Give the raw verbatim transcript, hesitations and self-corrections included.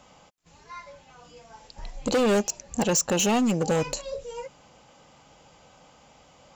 привет расскажи анекдот